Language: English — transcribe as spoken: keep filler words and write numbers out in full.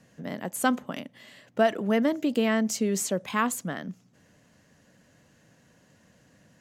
at some point, but women began to surpass men.